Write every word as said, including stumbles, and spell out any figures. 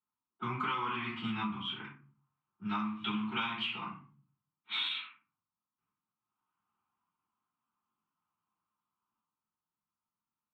どんくらい割引になるのそれ。なん、どのくらいの期間？